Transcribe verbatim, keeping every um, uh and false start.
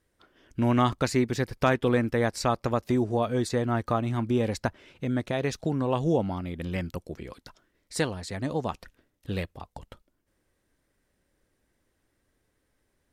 Nuo nahkasiipiset taitolentäjät saattavat viuhua öiseen aikaan ihan vierestä, emmekä edes kunnolla huomaa niiden lentokuvioita. Sellaisia ne ovat, lepakot.